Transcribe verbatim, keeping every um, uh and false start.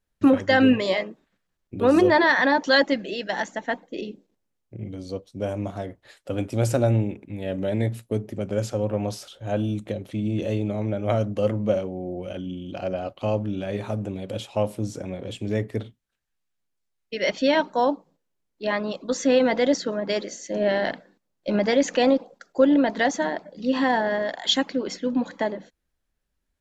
مهتم فدي يعني. المهم ان بالظبط. انا انا طلعت بايه بقى، استفدت ايه. بالظبط، ده اهم حاجه. طب انت مثلا، يعني بما انك كنت مدرسه بره مصر، هل كان في اي نوع من انواع الضرب او ال- العقاب لاي حد ما يبقاش حافظ او ما يبقاش مذاكر؟ بيبقى فيها عقاب. يعني بص، هي مدارس ومدارس. هي المدارس كانت كل مدرسة ليها شكل واسلوب مختلف.